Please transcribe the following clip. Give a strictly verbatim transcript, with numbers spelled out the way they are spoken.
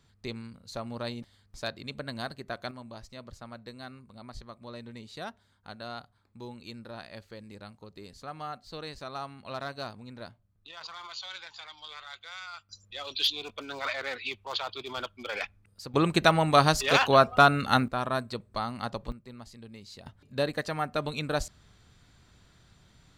tim Samurai. Saat ini pendengar, kita akan membahasnya bersama dengan pengamat sepak bola Indonesia, ada Bung Indra Effendi Rangkuti. Selamat sore, salam olahraga Bung Indra. Ya, selamat sore dan salam olahraga ya untuk seluruh pendengar R R I Pro satu dimanapun berada. Sebelum kita membahas ya. kekuatan antara Jepang ataupun timnas Indonesia, dari kacamata Bung Indra,